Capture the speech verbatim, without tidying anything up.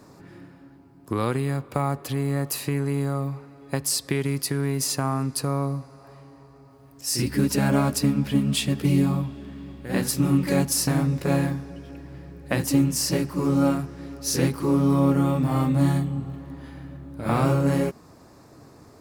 Gloria Patri et Filio et Spiritui Sancto, sicut erat in principio, et nunc et semper, et in saecula saeculorum. Amen. Alleluia.